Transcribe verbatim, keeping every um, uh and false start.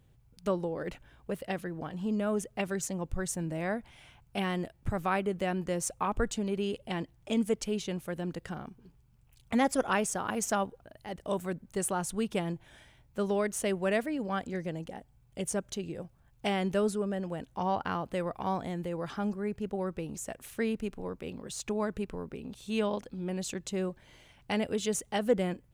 the Lord with everyone. He knows every single person there and provided them this opportunity and invitation for them to come. And that's what I saw. I saw at, over this last weekend, the Lord say, whatever you want, you're going to get. It's up to you. And those women went all out. They were all in. They were hungry. People were being set free. People were being restored. People were being healed, ministered to. And it was just evident